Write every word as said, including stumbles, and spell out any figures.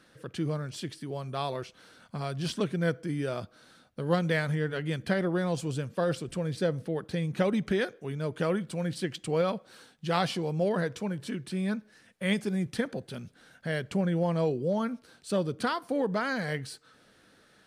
for two hundred sixty-one dollars. Uh, just looking at the uh, the rundown here, again, Taylor Reynolds was in first with twenty-seven fourteen. Cody Pitt, we know Cody, twenty-six twelve. Joshua Moore had twenty-two ten. Anthony Templeton had twenty-one oh one. So the top four bags